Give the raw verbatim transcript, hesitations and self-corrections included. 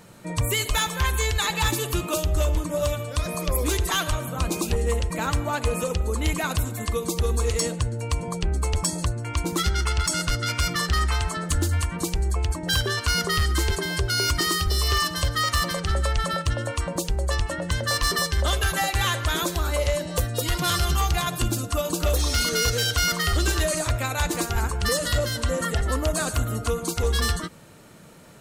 Sister Francis Nagashi to Kokomuno. Future husband today. Can't walk his up when he got to Kokomuno.